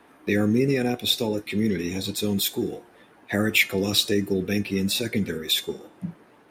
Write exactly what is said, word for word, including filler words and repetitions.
The Armenian Apostolic Community has its own school, Harich Calaste Gulbenkian Secondary School.